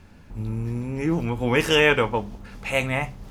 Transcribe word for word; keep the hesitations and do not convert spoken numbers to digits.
อืมนี่ผมผมไม่เคยอะเดี๋ยวผมแพงไหม